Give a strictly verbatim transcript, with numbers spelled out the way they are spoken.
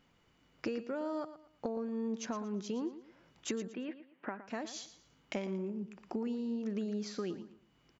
Gabriel On Chong-jin, Judith Prakash, and Gwee Li Sui.